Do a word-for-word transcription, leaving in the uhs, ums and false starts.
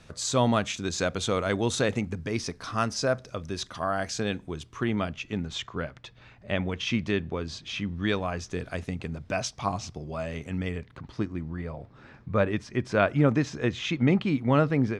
So much to this episode. I will say I think the basic concept of this car accident was pretty much in the script. And what she did was she realized it, I think, in the best possible way and made it completely real. But it's, it's uh, you know, this, uh, she, Minky, one of the things that